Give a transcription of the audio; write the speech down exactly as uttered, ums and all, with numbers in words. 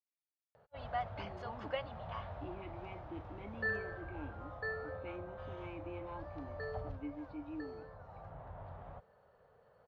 위반 단속 구간입니다. He had read that many years ago, a famous Arabian alchemist had visited Europe.